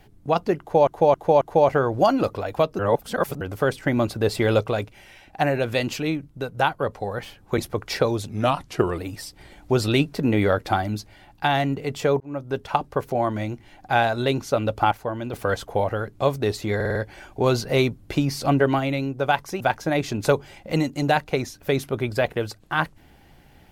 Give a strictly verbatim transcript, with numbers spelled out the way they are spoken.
What did quarter, quarter, quarter one look like? What did the first three months of this year look like? And it eventually, that, that report, which Facebook chose not to release, was leaked in the New York Times, and it showed one of the top performing uh, links on the platform in the first quarter of this year was a piece undermining the vaccine vaccination. So in in that case, Facebook executives act